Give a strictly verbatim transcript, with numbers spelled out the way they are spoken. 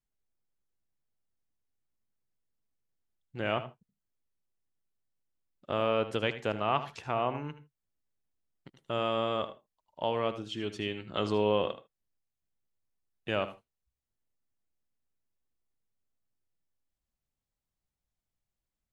Ja. Äh, direkt danach kam äh, Aura the Guillotine. Also, ja.